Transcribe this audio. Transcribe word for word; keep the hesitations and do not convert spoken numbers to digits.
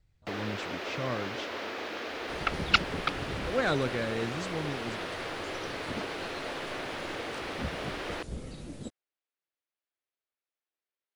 When they should be charged. The way I look at it is this woman is...